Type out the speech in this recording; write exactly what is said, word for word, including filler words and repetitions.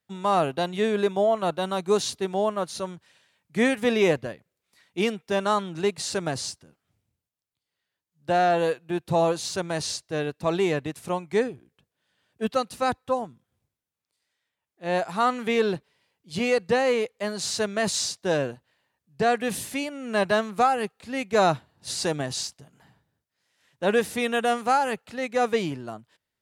den juli månad, den augusti månad som Gud vill ge dig. Inte en andlig semester. Där du tar semester, tar ledigt från Gud. Utan tvärtom. Eh, han vill ge dig en semester där du finner den verkliga semestern. Där du finner den verkliga vilan.